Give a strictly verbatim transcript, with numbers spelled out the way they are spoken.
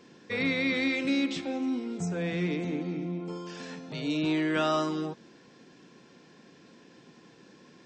为你沉醉，你让我